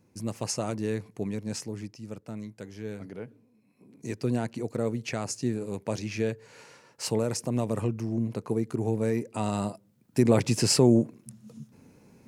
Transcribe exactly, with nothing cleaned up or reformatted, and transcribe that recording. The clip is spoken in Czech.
na fasádě, poměrně složitý, vrtaný, takže a kde? Je to nějaký okrajový části Paříže. Solers tam navrhl dům, takovej kruhovej, a ty dlaždice jsou